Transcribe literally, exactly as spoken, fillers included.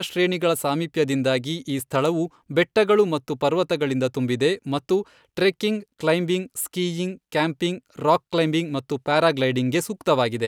ಶ್ರೇಣಿಗಳ ಸಾಮೀಪ್ಯದಿಂದಾಗಿ, ಈ ಸ್ಥಳವು ಬೆಟ್ಟಗಳು ಮತ್ತು ಪರ್ವತಗಳಿಂದ ತುಂಬಿದೆ ಮತ್ತು trekking, climbing, skiing, camping, rock climbing ಮತ್ತು ಪ್ಯಾರಾಗ್ಲೈಡಿಂಗ್ಗೆ ಸೂಕ್ತವಾಗಿದೆ.